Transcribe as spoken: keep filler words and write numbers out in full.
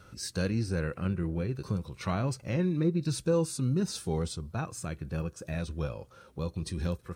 studies that are underway, the clinical trials, and maybe dispel some myths for us about psychedelics as well. Welcome to Health Professionals.